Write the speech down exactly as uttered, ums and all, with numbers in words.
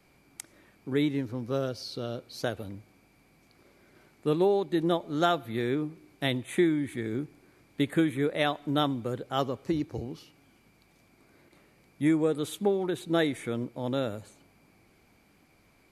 Reading from verse uh, seven. The Lord did not love you and choose you because you outnumbered other peoples. You were the smallest nation on earth.